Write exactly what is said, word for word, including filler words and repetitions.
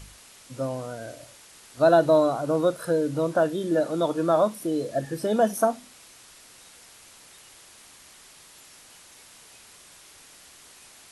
dans euh, voilà dans dans votre dans ta ville au nord du Maroc, c'est Al Hoceima, c'est ça?